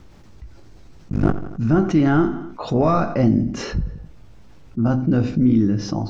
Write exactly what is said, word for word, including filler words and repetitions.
vingt et un croix Ent, vingt-neuf mille cent